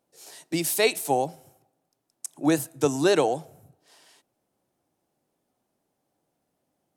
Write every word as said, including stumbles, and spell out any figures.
Be faithful with the little,